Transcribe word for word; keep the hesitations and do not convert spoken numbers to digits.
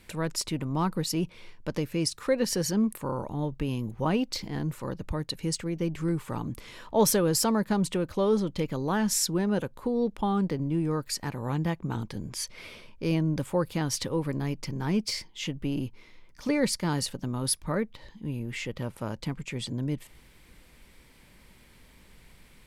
threats to democracy, but they faced criticism for all being white and for the parts of history they drew from. Also, as summer comes to a close, we'll take a last swim at a cool pond in New York's Adirondack Mountains. In the forecast overnight tonight, should be clear skies for the most part. You should have uh, temperatures in the mid